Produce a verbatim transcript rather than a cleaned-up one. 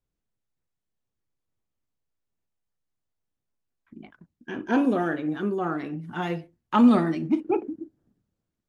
Yeah, I'm, I'm learning. I'm learning. I I'm learning.